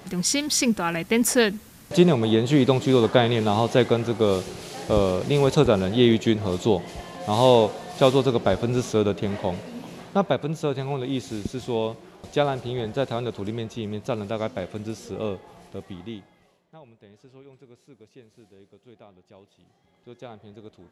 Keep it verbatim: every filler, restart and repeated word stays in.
重心性大来展出。今年我们延续移动聚落的概念，然后再跟这个呃另一位策展人叶玉君合作，然后叫做这个百分之十二的天空。那百分之十二天空的意思是说，嘉南平原在台湾的土地面积里面占了大概百分之十二的比例。那我们等于是说用这个四个县市的一个最大的交集，就嘉南平原这个土